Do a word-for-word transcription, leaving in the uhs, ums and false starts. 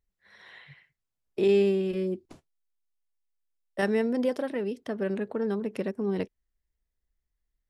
Y también vendía otra revista, pero no recuerdo el nombre, que era como de la